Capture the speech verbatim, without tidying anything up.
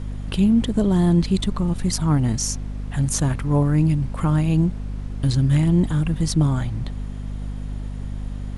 came to the land, he took off his harness and sat roaring and crying as a man out of his mind.